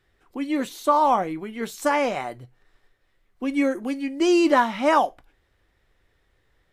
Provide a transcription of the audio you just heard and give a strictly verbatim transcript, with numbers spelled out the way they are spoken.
when you're sorry, when you're sad, when you're when you need a help.